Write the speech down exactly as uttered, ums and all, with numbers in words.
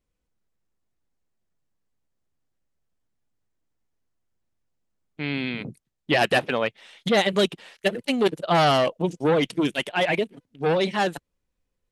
Hmm. Yeah, definitely. Yeah, and like the other thing with uh with Roy too is like I, I guess Roy has